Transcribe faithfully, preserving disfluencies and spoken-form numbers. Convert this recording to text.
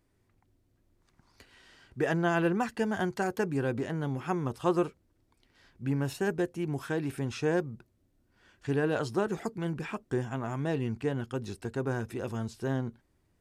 بأن على المحكمة أن تعتبر بأن محمد خضر بمثابة مخالف شاب خلال إصدار حكم بحقه عن أعمال كان قد ارتكبها في أفغانستان